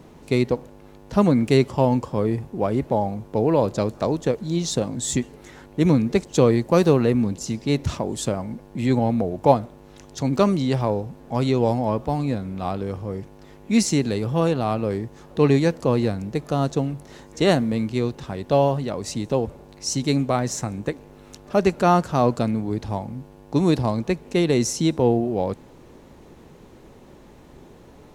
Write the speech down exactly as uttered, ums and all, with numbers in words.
基督。他們既抗拒毀謗，保羅就抖着衣裳說：你們的罪歸到你們自己頭上，與我無干。從今以後，我要往外邦人那裏去。於是離開那裏，到了一個人的家中，這人名叫提多猶士都，是敬拜神的。他的家靠近會堂，管會堂的基利斯布和